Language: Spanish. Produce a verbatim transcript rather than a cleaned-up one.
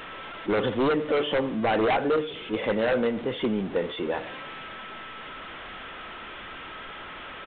Los vientos son variables y generalmente sin intensidad.